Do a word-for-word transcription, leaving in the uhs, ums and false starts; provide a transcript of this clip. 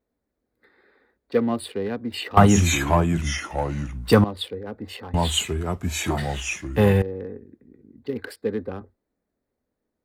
Cemal Süreya bir şair. Şair, şair. Cemal Süreya bir şair. Cemal Süreya bir şair. Ee, Jacques Derrida